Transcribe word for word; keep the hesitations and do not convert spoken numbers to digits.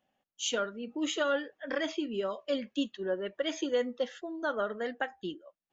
Jordi Pujol recibió el título de presidente fundador del partido.